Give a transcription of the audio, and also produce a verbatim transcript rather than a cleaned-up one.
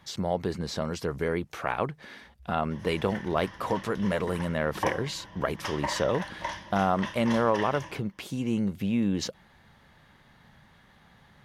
small business owners. They're very proud. Um, they don't like corporate meddling in their affairs, rightfully so. Um, and there are a lot of competing views